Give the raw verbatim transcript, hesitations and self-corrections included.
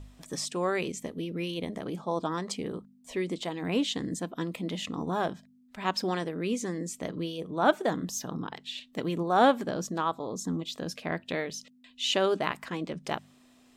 of the stories that we read and that we hold on to through the generations of unconditional love. Perhaps one of the reasons that we love them so much, that we love those novels in which those characters show that kind of depth.